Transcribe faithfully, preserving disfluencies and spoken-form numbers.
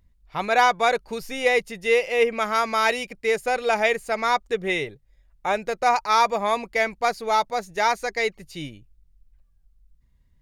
हमरा बड़ खुशी अछि जे एहि महामारीक तेसर लहरि समाप्त भेल। अन्ततः आब हम कैम्पस वापस जा सकैत छी।